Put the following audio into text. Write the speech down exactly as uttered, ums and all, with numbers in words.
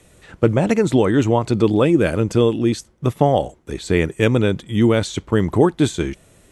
But Madigan's lawyers want to delay that until at least the fall. They say an imminent U S Supreme Court decision